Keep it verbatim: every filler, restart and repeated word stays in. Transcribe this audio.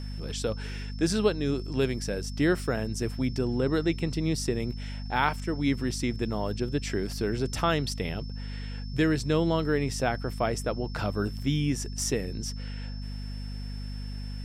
So this is what New Living says. Dear friends, if we deliberately continue sinning after we've received the knowledge of the truth, so there's a time stamp, there is no longer any sacrifice that will cover these sins.